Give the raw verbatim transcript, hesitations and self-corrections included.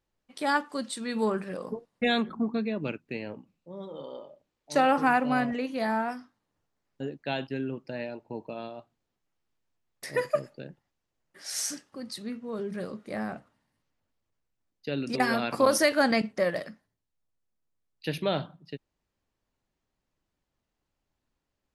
क्या कुछ भी बोल रहे हो? अपनी आंखों का क्या भरते हैं हम? हाँ, चलो आंखों हार का मान ली क्या? काजल होता है आंखों का। और क्या होता है? कुछ भी बोल रहे हो क्या? चलो ये तो हार आंखों मान। से कनेक्टेड है। चश्मा।